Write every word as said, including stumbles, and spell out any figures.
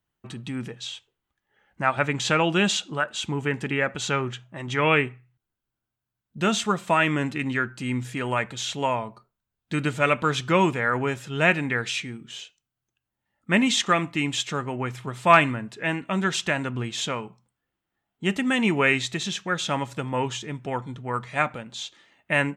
to do this. Now, having said all this, let's move into the episode. Enjoy! Does refinement in your team feel like a slog? Do developers go there with lead in their shoes? Many Scrum teams struggle with refinement, and understandably so. Yet in many ways, this is where some of the most important work happens, and